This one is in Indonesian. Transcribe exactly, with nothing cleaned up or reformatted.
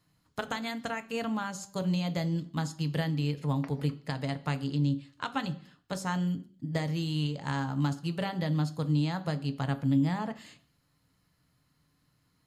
Pertanyaan terakhir Mas Kurnia dan Mas Gibran di ruang publik K B R pagi ini. Apa nih pesan dari uh, Mas Gibran dan Mas Kurnia bagi para pendengar